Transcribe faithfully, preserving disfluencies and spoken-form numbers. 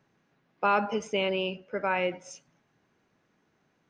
Bob Pisani provides